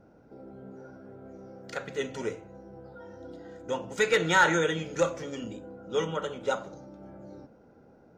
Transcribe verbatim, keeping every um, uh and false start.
capitaine Touré donc bu fekkee ñaar yooyu lañu njortu ñun ni loolu moo tax ñu jàpp ko